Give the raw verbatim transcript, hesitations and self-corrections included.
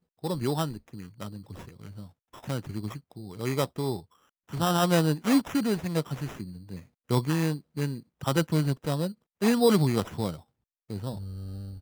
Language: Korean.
그런 묘한 느낌이 나는 곳이에요. 그래서 추천을 드리고 싶고, 여기가 또 부산 하면은 일출을 생각하실 수 있는데 여기는 다대포 해수욕장은 일몰을 보기가 좋아요. 그래서 음...